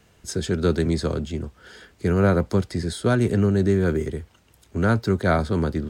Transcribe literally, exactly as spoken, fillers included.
sacerdote misogino, che non ha rapporti sessuali e non ne deve avere. Un altro caso, ma di